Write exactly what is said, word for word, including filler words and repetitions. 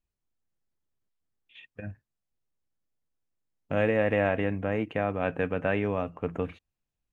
अरे अरे आर्यन भाई, क्या बात है, बधाई हो आपको तो।